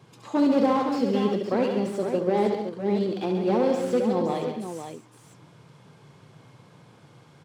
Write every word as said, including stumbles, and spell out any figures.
pointed out to me the brightness of the red, green, and yellow signal lights.